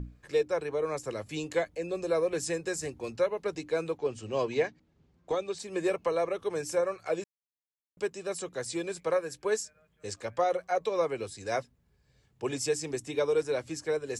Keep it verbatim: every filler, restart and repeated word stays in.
Arribaron hasta la finca en donde el adolescente se encontraba platicando con su novia, cuando sin mediar palabra comenzaron a disparar en repetidas ocasiones para después escapar a toda velocidad. Policías investigadores de la Fiscalía del Estado